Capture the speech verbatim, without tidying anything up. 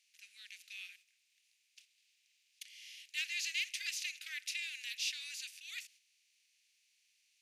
the Word of God. Now there's an interesting cartoon that shows a fourth